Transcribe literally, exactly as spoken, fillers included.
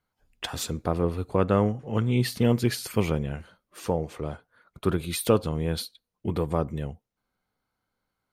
Czasem Paweł wykładał o nieistniejących stworzeniach, fąflach, których istotą jest, udowadniał